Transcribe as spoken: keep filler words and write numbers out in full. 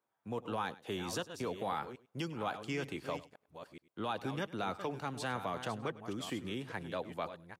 Một loại thì rất hiệu quả, nhưng loại kia thì không. Loại thứ nhất là không tham gia vào trong bất cứ suy nghĩ, hành động và